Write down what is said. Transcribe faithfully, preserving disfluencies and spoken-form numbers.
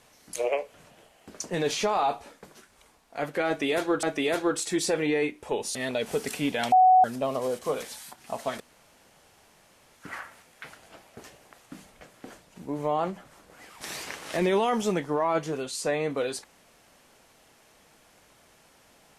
Mm-hmm. In the shop, I've got the Edwards, the Edwards two seventy-eight pulse, and I put the key down and don't know where to put it. I'll find it. Move on. And the alarms in the garage are the same, but it's